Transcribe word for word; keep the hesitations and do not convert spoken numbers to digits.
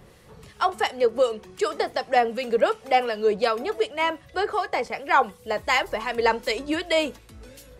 Ông Phạm Nhật Vượng, chủ tịch tập đoàn Vingroup đang là người giàu nhất Việt Nam với khối tài sản ròng là tám phẩy hai mươi lăm tỷ u ét đê.